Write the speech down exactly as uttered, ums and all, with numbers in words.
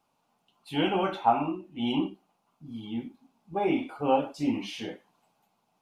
觉罗长麟乙未科进士。